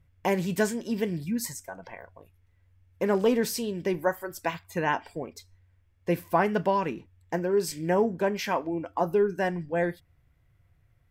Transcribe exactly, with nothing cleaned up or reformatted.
And he doesn't even use his gun, apparently. In a later scene, they reference back to that point. They find the body, and there is no gunshot wound other than where